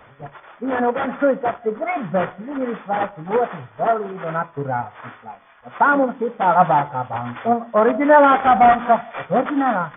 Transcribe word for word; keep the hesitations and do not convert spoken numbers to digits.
Viņa nu gan šuļ, kas te grib, bet viņa visu ļoti zelīga un atturās visu laiku. Tā mums ir tā labākā banka. Un oriģinālākā banka? Oriģinālā?